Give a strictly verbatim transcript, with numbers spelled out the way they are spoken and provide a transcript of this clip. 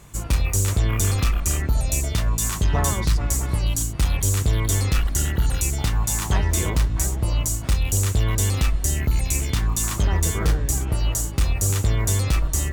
Clowns. I feel like a bird.